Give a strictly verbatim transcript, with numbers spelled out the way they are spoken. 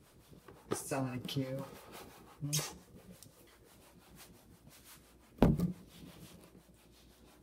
Sonic Q. Hmm?